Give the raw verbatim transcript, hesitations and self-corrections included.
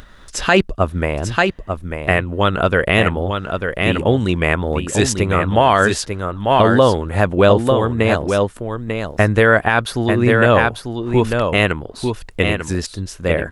type of man, type of man, and one other animal, one other animal, the only mammal existing on Mars, existing on Mars, alone have well-formed nails, well-formed nails, and there are absolutely and there no, are absolutely hoofed no animals, hoofed in animals existence there.